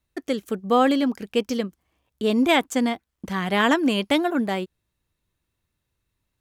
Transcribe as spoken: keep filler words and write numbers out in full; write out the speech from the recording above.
ത്തിൽ ഫുട്ബോളിലും ക്രിക്കറ്റിലും എൻറെ അച്ഛന് ധാരാളം നേട്ടങ്ങളുണ്ടായി.